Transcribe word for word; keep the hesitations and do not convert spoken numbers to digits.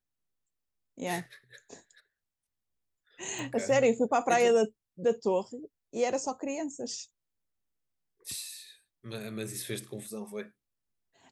Yeah. Okay. A sério, fui para a praia então... da, da Torre e era só crianças. Mas isso fez-te confusão, foi?